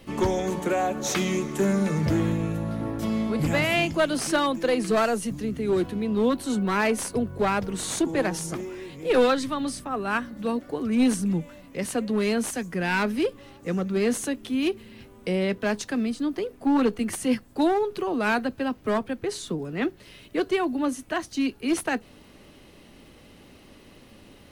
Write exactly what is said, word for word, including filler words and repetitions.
Contra ti também. Muito bem, quando são três horas e trinta e oito minutos, mais um quadro Superação. E hoje vamos falar do alcoolismo. Essa doença grave é uma doença que é, praticamente não tem cura, tem que ser controlada pela própria pessoa, né? Eu tenho algumas estatísticas.